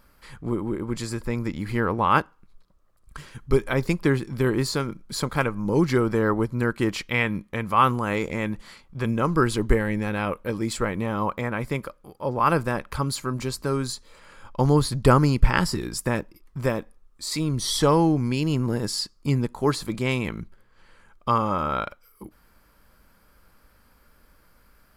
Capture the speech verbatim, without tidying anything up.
which is a thing that you hear a lot. But I think there's there is some, some kind of mojo there with Nurkic and, and Vonleh, and the numbers are bearing that out, at least right now. And I think a lot of that comes from just those almost dummy passes that that seem so meaningless in the course of a game. Uh,